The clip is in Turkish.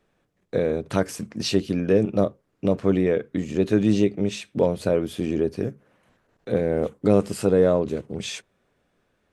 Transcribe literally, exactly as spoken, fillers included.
E, taksitli şekilde Na- Napoli'ye ücret ödeyecekmiş. Bonservis ücreti. E, Galatasaray'ı alacakmış.